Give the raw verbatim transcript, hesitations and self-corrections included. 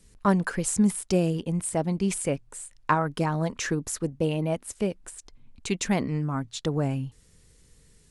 On Christmas Day in seventy-six, our gallant troops with bayonets fixed to Trenton marched away.